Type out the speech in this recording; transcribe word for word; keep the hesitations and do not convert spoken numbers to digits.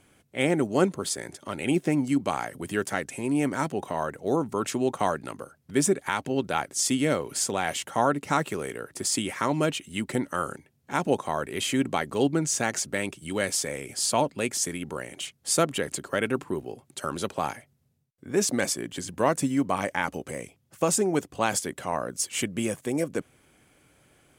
And one percent on anything you buy with your Titanium Apple Card or virtual card number. Visit apple.co slash card calculator to see how much you can earn. Apple Card issued by Goldman Sachs Bank U S A, Salt Lake City branch. Subject to credit approval. Terms apply. This message is brought to you by Apple Pay. Fussing with plastic cards should be a thing of the